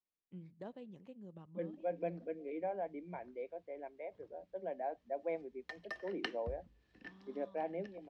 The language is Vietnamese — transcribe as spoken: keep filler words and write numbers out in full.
Ừm, đối với những cái người mà Mình mới. mình mình mình nghĩ đó là điểm mạnh để có thể làm dev được á, tức là đã đã quen với việc phân tích số liệu rồi á. Thì thật ra Ờ. nếu như mà